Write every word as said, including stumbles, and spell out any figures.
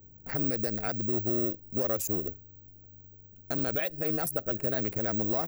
محمدا عبده ورسوله. أما بعد، فإن أصدق الكلام كلام الله،